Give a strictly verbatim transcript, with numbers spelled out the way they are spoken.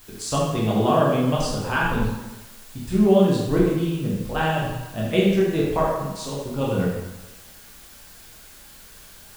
that something alarming must have happened, he threw on his brigandine and plaid and entered the apartments of the governor.